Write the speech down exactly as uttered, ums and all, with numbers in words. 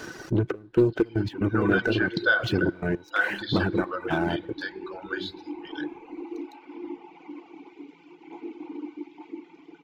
De pronto te lo menciono con una tarjeta, si alguna vez vas a trabajar